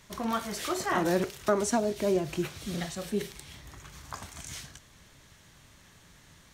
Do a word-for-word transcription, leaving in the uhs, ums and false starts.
¿Cómo haces cosas? A ver, vamos a ver qué hay aquí. Mira, Sofía.